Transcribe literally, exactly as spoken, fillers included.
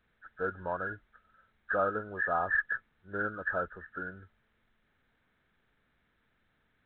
bid money. Dowling was asked, name a type of boon.